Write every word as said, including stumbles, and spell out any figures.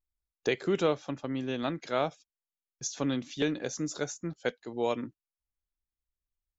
Der Köter von Familie Landgraf ist von den vielen Essensresten fett geworden.